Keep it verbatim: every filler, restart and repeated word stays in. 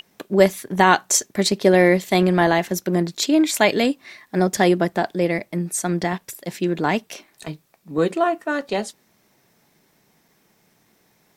with that particular thing in my life has begun to change slightly, and I'll tell you about that later in some depth if you would like. I would like that, yes.